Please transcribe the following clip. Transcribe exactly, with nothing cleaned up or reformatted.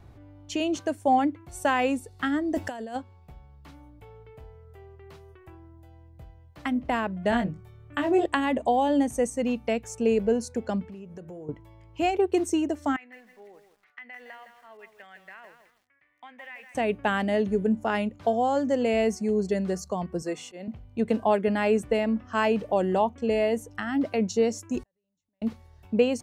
Change the font, size and the color and tap Done. I will add all necessary text labels to complete the board. Here you can see the final board and I love how it turned out. On the right side panel, you will find all the layers used in this composition. You can organize them, hide or lock layers and adjust the arrangement based